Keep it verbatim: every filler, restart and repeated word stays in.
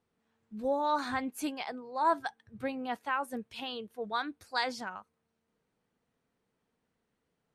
War, hunting, and love bringing a thousand pain for one pleasure.